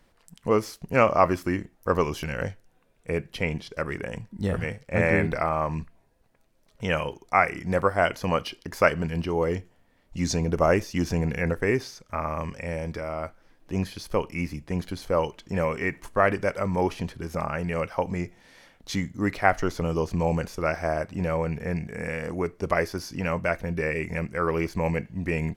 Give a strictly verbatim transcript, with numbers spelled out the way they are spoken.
was, you know, obviously revolutionary. It changed everything yeah, for me. And, um, you know, I never had so much excitement and joy using a device, using an interface. Um, and uh, things just felt easy. Things just felt, you know, it provided that emotion to design. You know, it helped me to recapture some of those moments that I had, you know, and, and uh, with devices, you know, back in the day, you know, the earliest moment being